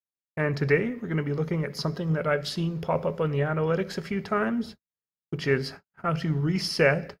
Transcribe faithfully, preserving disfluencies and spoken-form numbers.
And today we're going to be looking at something that I've seen pop up on the analytics a few times, which is how to reset